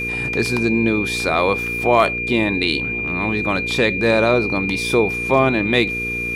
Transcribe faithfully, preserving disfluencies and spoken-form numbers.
This is the new sour fart candy. We're gonna check that out. It's gonna be so fun and make